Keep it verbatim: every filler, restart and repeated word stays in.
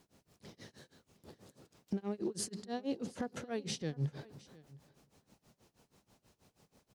Now, it was a day of preparation.